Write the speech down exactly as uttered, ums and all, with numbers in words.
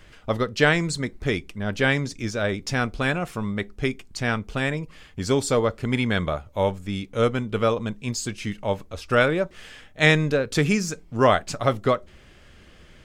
I've got James McPeak. Now, James is a town planner from McPeak Town Planning. He's also a committee member of the Urban Development Institute of Australia. And uh, to his right, I've got